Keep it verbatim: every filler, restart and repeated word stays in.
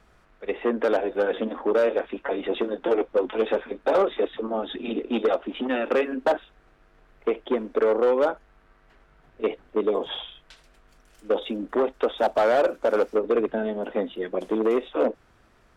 presenta las declaraciones juradas de la fiscalización de todos los productores afectados y hacemos y, y la oficina de rentas, que es quien prorroga este, los los impuestos a pagar para los productores que están en emergencia. A partir de eso